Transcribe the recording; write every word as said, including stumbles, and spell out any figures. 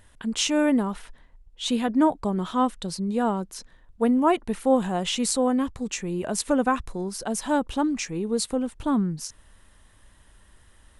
and sure enough, she had not gone a half dozen yards, when right before her she saw an apple tree as full of apples as her plum tree was full of plums.